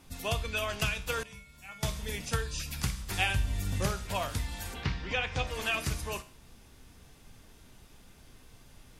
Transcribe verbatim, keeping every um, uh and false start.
Welcome to our nine thirty Avalon Community Church at Bird Park. We got a couple announcements real